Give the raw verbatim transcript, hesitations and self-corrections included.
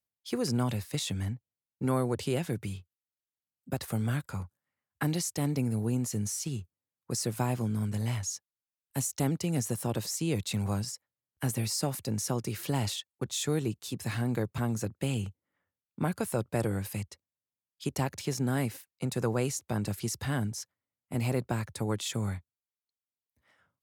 He was not a fisherman, nor would he ever be. But for Marco, understanding the winds and sea was survival nonetheless. As tempting as the thought of sea urchin was, as their soft and salty flesh would surely keep the hunger pangs at bay, Marco thought better of it. He tucked his knife into the waistband of his pants and headed back toward shore.